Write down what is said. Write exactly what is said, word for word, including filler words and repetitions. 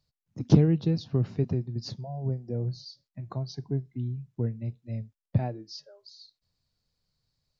The carriages were fitted with small windows and consequently were nicknamed "padded cells".